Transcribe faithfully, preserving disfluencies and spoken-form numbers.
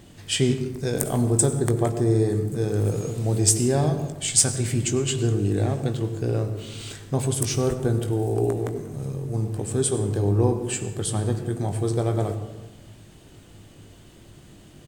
Și uh, am învățat pe de-o parte uh, modestia și sacrificiul și dăruirea, pentru că nu a fost ușor pentru uh, un profesor, un teolog și o personalitate precum a fost Gala Gala